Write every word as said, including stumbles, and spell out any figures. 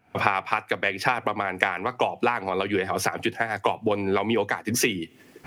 สภาพัฒน์กับแบงก์ชาติประมาณการว่ากรอบล่างของเราอยู่แถว สามจุดห้า กรอบบนเรามีโอกาสถึงสี่